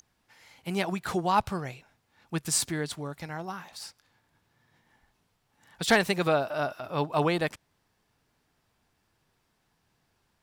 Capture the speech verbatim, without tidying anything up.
And yet we cooperate with the Spirit's work in our lives. I was trying to think of a, a, a, a way to